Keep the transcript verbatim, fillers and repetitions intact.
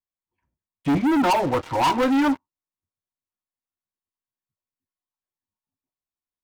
Do you know what's wrong with you?